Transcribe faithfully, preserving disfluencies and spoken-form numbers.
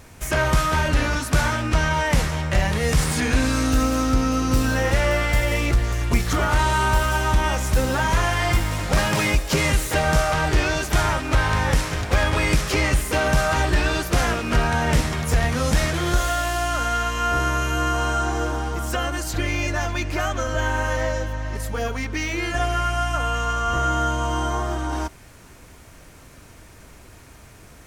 So I lose my mind, and it's too late. We cross the line when we kiss. So I lose my mind when we kiss. So I lose my mind. Tangled in love, it's on the screen that we come alive. It's where we belong.